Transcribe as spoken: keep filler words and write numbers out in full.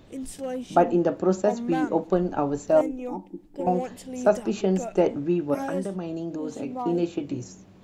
But in the process, we opened ourselves up to suspicions that we were undermining those initiatives.